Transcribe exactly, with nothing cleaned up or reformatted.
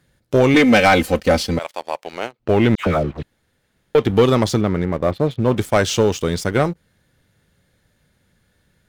Πολύ μεγάλη φωτιά σήμερα αυτά που θα πούμε. Πολύ μεγάλη. Ότι μπορείτε να μας στέλνετε τα μηνύματά σας. Notify Show στο Instagram.